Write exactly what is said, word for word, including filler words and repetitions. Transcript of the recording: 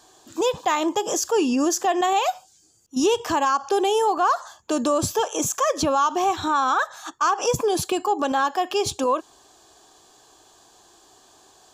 कितने टाइम तक इसको यूज़ करना है, ये ख़राब तो नहीं होगा? तो दोस्तों इसका जवाब है हाँ। आप इस नुस्खे को बना करके स्टोर